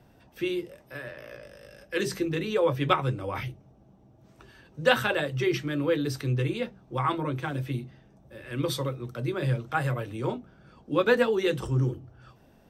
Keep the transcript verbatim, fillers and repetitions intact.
في الإسكندرية وفي بعض النواحي. دخل جيش مانويل الإسكندرية، وعمر كان في مصر القديمة هي القاهرة اليوم، وبدأوا يدخلون